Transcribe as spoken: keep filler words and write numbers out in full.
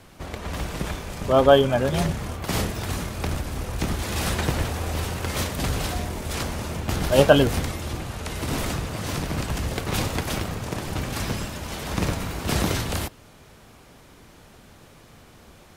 Qua vây mà đó nhé. Ahí está el libro.